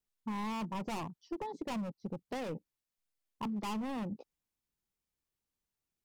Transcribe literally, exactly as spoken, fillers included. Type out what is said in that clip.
아, 맞아. 출근 시간 일찍 때. 아, 나는